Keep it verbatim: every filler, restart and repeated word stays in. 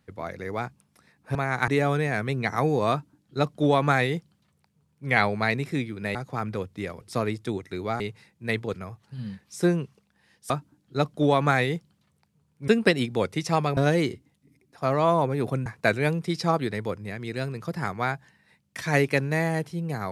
บ่อยๆเลยว่ามาอันเดียวเนี่ยไม่เหงาเหรอแล้วกลัวไหมเหงาไหมนี่คืออยู่ในความโดดเดี่ยว solitude หรือว่าในบทเนาะซึ่งแล้วกลัวไหมซึ่งเป็นอีกบทที่ชอบมากเฮ้ยฮอร์เรอร์มาอยู่คนแต่เรื่องที่ชอบอยู่ในบทเนี้ยมีเรื่องนึงเขาถามว่าใครกันแน่ที่เหงา